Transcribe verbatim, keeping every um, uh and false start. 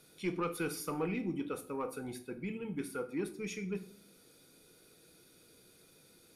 Процесс Сомали будет оставаться нестабильным без соответствующих достижений.